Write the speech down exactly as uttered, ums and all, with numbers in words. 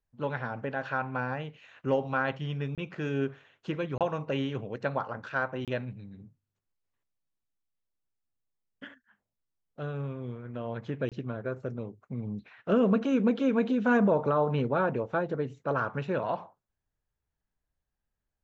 โรงอาหารเป็นอาคารไม้ลมมาทีหนึ่งนี่คือคิดว่าอยู่ห้องดนตรีโอ้โหจังหวะหลังคาตีกันอื้อหือเออเนาะคิดไปคิดมาก็สนุกอืมเออเมื่อกี้เมื่อกี้เมื่อกี้ฝ้ายบอกเรานี่ว่าเดี๋ยวฝ้ายจะไปตลาดไม่ใช่เหรอ